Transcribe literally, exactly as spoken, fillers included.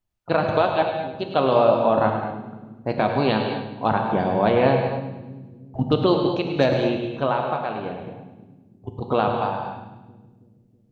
keras banget. Mungkin kalau orang kayak kamu yang orang Jawa ya, butuh tuh mungkin dari kelapa kali ya, butuh kelapa.